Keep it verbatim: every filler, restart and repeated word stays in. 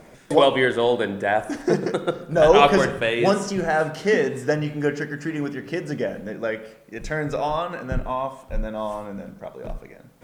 twelve years old and deaf. No, because once you have kids, then you can go trick-or-treating with your kids again. It, like, it turns on and then off and then on and then probably off again.